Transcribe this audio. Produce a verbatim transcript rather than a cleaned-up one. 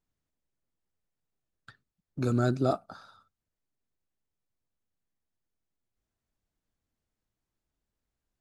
جماد لا.